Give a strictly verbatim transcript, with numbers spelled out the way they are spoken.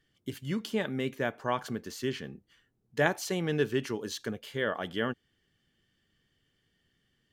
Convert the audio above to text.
If you can't make that proximate decision, that same individual is going to care, I guarantee.